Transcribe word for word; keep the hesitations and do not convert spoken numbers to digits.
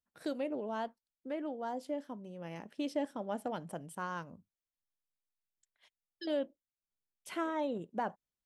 คือไม่รู้ว่าไม่รู้ว่าเชื่อคำนี้ไหมอะพี่เชื่อคำว่าสวรรค์สรรสร้างคือใช่แบบ